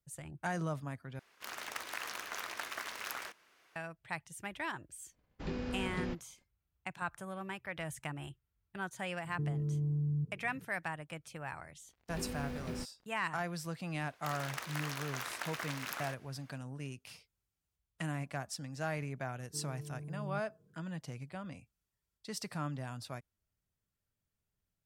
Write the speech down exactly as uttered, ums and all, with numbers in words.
I love microdosing. So practice my drums. And I popped a little microdose gummy. And I'll tell you what happened. I drummed for about a good two hours. That's fabulous. Yeah. I was looking at our new roof, hoping that it wasn't going to leak. And I got some anxiety about it. So I thought, you know what? I'm going to take a gummy just to calm down. So I